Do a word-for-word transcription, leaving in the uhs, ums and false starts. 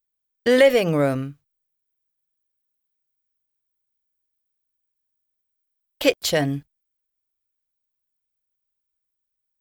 living room, kitchen,